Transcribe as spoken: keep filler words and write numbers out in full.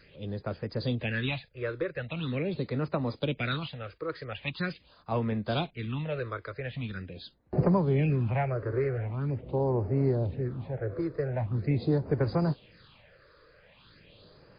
en estas fechas en Canarias, y advierte Antonio Molins de que no estamos preparados. En las próximas fechas aumentará el número de embarcaciones inmigrantes. Estamos viviendo un drama terrible, lo vemos todos los días, se, se repiten las noticias de personas